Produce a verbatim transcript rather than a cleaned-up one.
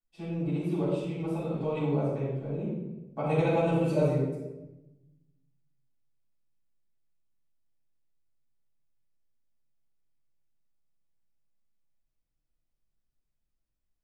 عشرين انجليزي و20 مثلا ايطالي واسباني، فاهمني؟ فاحنا كده خدنا فلوس ازيد.